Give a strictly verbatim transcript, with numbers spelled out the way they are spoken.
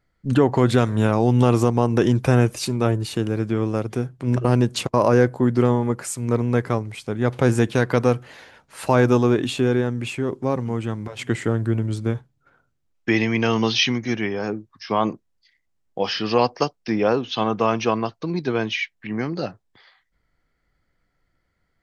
Yok hocam ya, onlar zamanında internet için de aynı şeyleri diyorlardı. Bunlar hani çağa ayak uyduramama kısımlarında kalmışlar. Yapay zeka kadar faydalı ve işe yarayan bir şey var mı hocam başka şu an günümüzde? Benim inanılmaz işimi görüyor ya. Şu an aşırı rahatlattı ya. Sana daha önce anlattım mıydı ben hiç bilmiyorum da.